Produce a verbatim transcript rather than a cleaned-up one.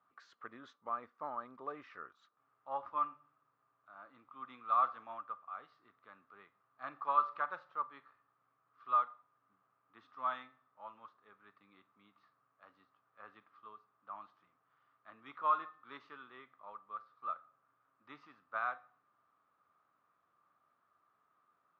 produced by thawing glaciers. Often, uh, including large amount of ice, it can break and cause catastrophic flood, destroying almost everything it meets as it, as it flows downstream. And we call it glacial lake outburst flood. This is bad